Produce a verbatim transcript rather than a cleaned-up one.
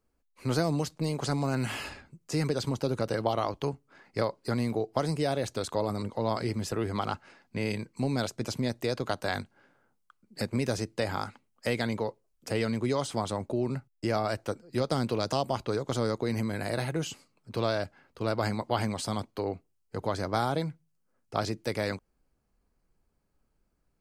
No se on musta niinku semmoinen, siihen pitäisi musta etukäteen varautua. Jo, jo niinku, varsinkin järjestöissä, kun ollaan, ollaan ihmisryhmänä, niin mun mielestä pitäisi miettiä etukäteen, että mitä sitten tehdään. Eikä niinku, se ei ole niinku jos, vaan se on kun. Ja että jotain tulee tapahtua, joko se on joku inhimillinen erehdys, tulee, tulee vahingossa sanottua joku asia väärin, tai sitten tekee jonkun